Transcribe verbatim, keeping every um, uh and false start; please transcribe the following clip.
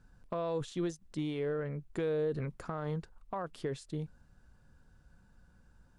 Oh, she was dear and good and kind, our Kirsty.